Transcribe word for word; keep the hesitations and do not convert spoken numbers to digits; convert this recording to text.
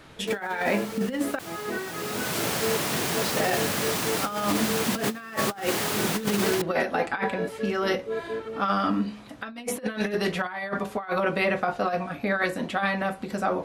dry. This side, um, but not like really, really wet. Like I can feel it. Um, I may sit under the dryer before I go to bed if I feel like my hair isn't dry enough, because I will